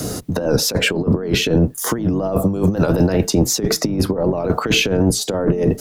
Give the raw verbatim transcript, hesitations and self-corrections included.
the sexual liberation, free love movement of the nineteen sixties, where a lot of Christians started